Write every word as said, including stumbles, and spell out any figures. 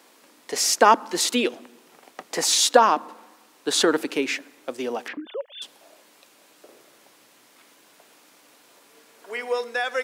to stop the steal, to stop the certification of the election. We will never